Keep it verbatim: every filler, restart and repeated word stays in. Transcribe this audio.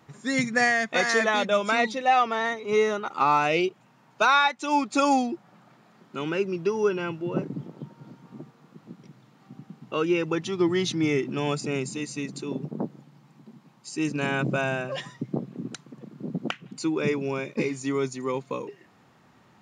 Six nine five. Hey, chill out though, man. Chill out, man. Yeah, all right. Five two two. Don't make me do it now, boy. Oh yeah, but you can reach me at, you know what I'm saying, six six two, six nine five, two eight one, eight zero zero four.